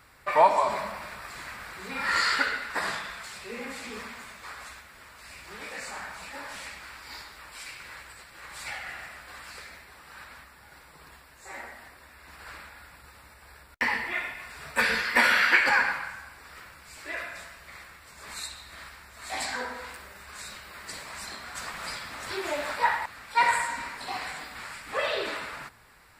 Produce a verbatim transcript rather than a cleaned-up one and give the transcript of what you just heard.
Posso?